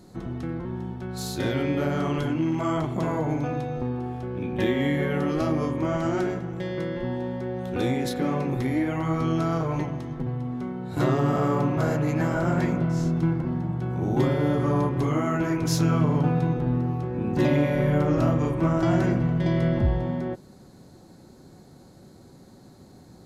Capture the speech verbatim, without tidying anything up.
Sitting down in my home, dear love of mine, please come here alone. How many nights with a burning soul, dear love of mine.